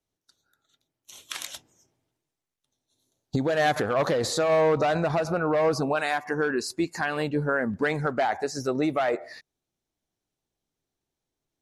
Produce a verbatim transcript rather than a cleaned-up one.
He went after her. Okay, so then the husband arose and went after her to speak kindly to her and bring her back. This is the Levite